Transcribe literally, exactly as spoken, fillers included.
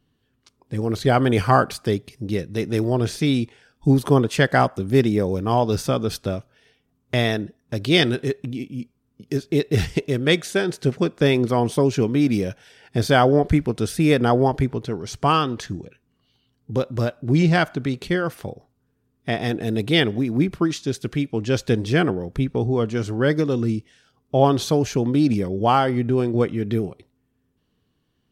They want to see how many hearts they can get. They they want to see who's going to check out the video and all this other stuff. And again, it, it, it, it, it makes sense to put things on social media and say, I want people to see it and I want people to respond to it. But but we have to be careful. And, and again, we, we preach this to people just in general, people who are just regularly on social media. Why are you doing what you're doing?